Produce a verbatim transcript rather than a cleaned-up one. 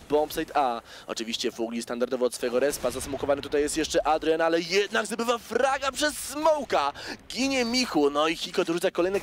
Bombsite A. Oczywiście Fugli standardowo od swojego respa. Zasmokowany tutaj jest jeszcze Adrian, ale jednak zdobywa fraga przez smoka. Ginie Michu. No i Hiko dorzuca kolejne